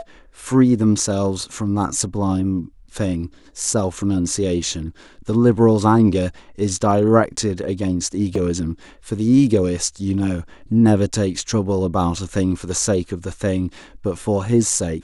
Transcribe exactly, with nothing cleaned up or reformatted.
free themselves from that sublime thing, self-renunciation. The liberal's anger is directed against egoism. For the egoist, you know, never takes trouble about a thing for the sake of the thing, but for his sake,